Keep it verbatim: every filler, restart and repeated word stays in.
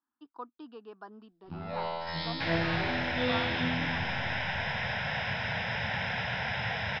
ಕೊಟ್ಟಿಗೆಗೆ ಬಂದಿದ್ದರಿಂದ